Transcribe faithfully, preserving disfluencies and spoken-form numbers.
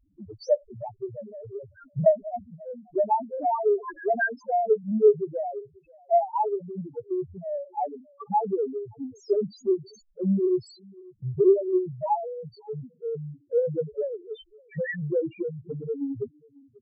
Except for that, when I when I started years ago, uh, I remember the first time I was covered with census, English, daily violence, and urban areas, translation, communities,